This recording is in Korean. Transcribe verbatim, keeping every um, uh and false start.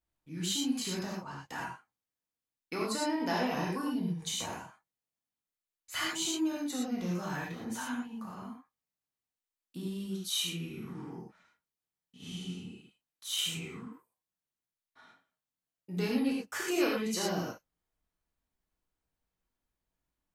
유심히 들여다보았다. 여자는 나를 알고 있는 눈치다. 삼십 년 전에 내가 알던 사람인가? 이지우, 이지우. 내 눈이 크게 열리자